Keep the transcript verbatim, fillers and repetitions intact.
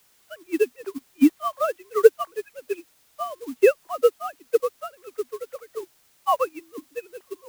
സംഗീതജ്ഞരും ഈ സാമ്രാജ്യങ്ങളുടെ സംരക്ഷണത്തിൽ സാമൂഹ്യ മത സാഹിത്യ പ്രസ്ഥാനങ്ങൾക്ക് തുടക്കമിട്ടു. അവ ഇന്നും നിലനിൽക്കുന്നു.